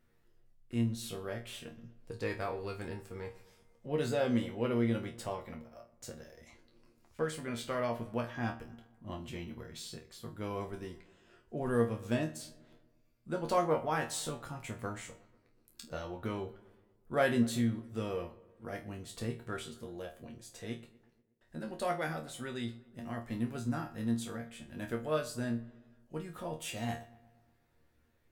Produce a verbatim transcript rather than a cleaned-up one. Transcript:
Insurrection. The day that will live in infamy. What does that mean? What are we going to be talking about today? First, we're going to start off with what happened on January sixth. We'll go over the order of events. Then we'll talk about why it's so controversial. Uh, we'll go right into the right wing's take versus the left wing's take. And then we'll talk about how this really, in our opinion, was not an insurrection. And if it was, then what do you call Chad?